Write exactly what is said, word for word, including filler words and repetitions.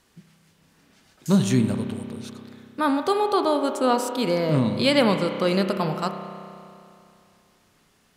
なぜ獣医になろうと思ったんですか？まあもともと動物は好きで、うん、家でもずっと犬とかも飼っ